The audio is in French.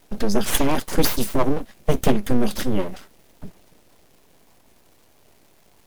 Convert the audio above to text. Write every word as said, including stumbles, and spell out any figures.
dans affaires cruciformes et quelques meurtrières.